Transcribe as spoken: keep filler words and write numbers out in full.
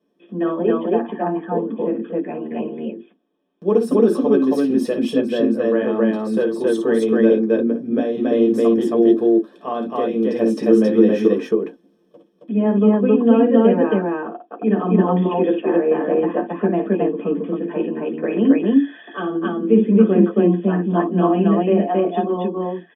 knowledge, knowledge about how service screening is. What are some what of the common misconceptions then around, around cervical, cervical screening, screening that, that may, may mean some, some people aren't getting, getting tested, tested maybe, maybe they should? Yeah, look, yeah, we, look, know we know that there are, you know, a multitude of barriers that prevent people from participating in screening. Um, um, this includes things like not knowing that they're eligible,